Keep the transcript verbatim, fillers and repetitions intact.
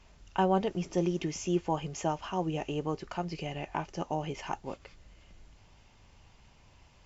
I wanted Mister Lee to see for himself how we are able to come together after all his hard work